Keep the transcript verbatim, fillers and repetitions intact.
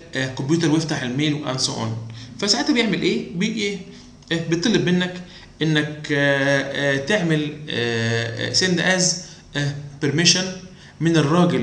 كمبيوتر ويفتح الميل وان سو اون. فساعتها بيعمل ايه؟ بي بيطلب منك انك تعمل سند از بيرميشن من الراجل